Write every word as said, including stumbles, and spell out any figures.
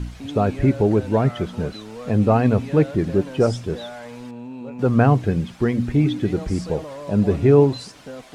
thy people with righteousness, and thine afflicted with justice. Let the mountains bring peace to the people, and the hills